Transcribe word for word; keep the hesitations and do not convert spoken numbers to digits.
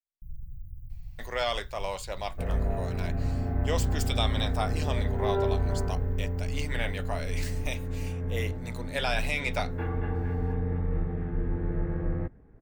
niin kuin reaalitalous ja markkinan koko ja näin. Jos pystytään menemään tää ihan niin kuin rautalangasta, että ihminen, joka ei, ei, ei niin kuin elä ja hengitä